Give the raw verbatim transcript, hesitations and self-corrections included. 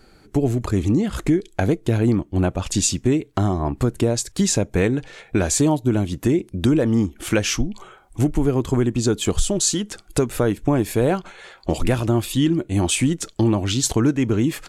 pour vous prévenir que, avec Karim, on a participé à un podcast qui s'appelle « La séance de l'invité de l'ami Flashou ». Vous pouvez retrouver l'épisode sur son site, top five point f r. On regarde un film et ensuite on enregistre le débrief